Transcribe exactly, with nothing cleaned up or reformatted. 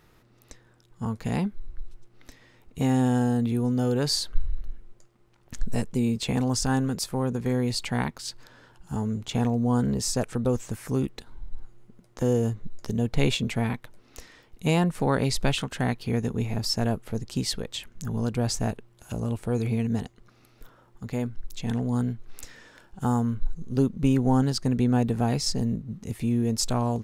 Okay. And you will notice that the channel assignments for the various tracks, um, channel one is set for both the flute, the, the notation track, and for a special track here that we have set up for the key switch. And we'll address that a little further here in a minute. Okay, channel one. Um, loop B one is going to be my device, and if you install